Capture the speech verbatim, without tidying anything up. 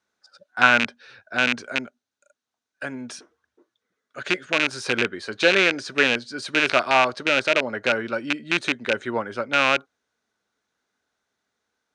And and and and I keep wanting to say Libby. So Jenny and Sabrina. Sabrina's like, "Oh, to be honest, I don't want to go. Like, you, you two can go if you want." He's like, "No, I